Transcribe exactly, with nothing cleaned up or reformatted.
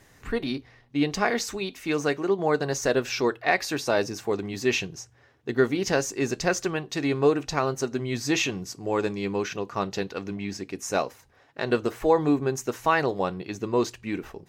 Pretty, the entire suite feels like little more than a set of short exercises for the musicians. The gravitas is a testament to the emotive talents of the musicians more than the emotional content of the music itself, and of the four movements the final one is the most beautiful.